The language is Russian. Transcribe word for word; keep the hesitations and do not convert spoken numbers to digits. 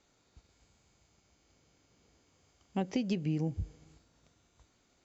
а ты дебил